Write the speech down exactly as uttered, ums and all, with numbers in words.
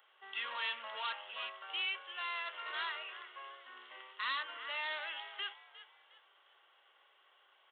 doing what he did last night, and there's